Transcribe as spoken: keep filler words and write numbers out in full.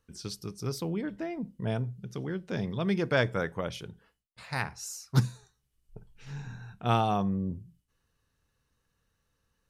It's just, it's just a weird thing, man. It's a weird thing. Let me get back to that question. Pass. um,